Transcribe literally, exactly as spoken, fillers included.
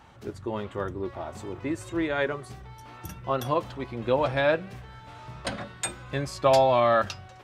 that's going to our glue pot. So with these three items unhooked, we can go ahead, install our